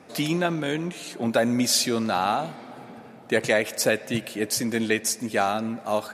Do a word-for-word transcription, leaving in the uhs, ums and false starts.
Dienermönch und ein Missionar, der gleichzeitig jetzt in den letzten Jahren auch